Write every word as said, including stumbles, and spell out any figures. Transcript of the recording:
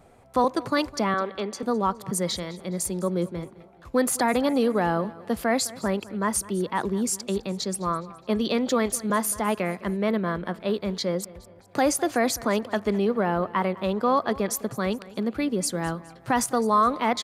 Fold the plank down into the locked position in a single movement. When starting a new row, the first plank must be at least eight inches long, and the end joints must stagger a minimum of eight inches. Place the first plank of the new row at an angle against the plank in the previous row. Press the long edge